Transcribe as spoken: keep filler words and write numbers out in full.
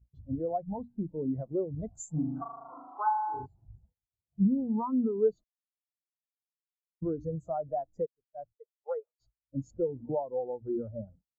and you're like most people, you have little nicks and scratches, you run the risk of inside that tick if that tick breaks and spills blood all over your hand.